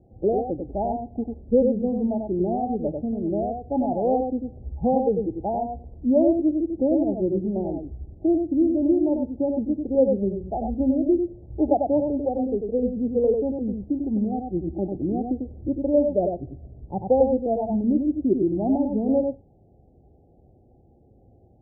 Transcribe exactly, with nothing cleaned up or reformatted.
Essa de pasto, revisão do maquinário da caminhonete, camarotes, rodas de pasto e outros sistemas originais. Construído em mil novecentos e treze nos Estados Unidos, o vapor tem quarenta e três vírgula oitenta e cinco metros de comprimento e três decks. Após operar no Mississippi, no Amazonas,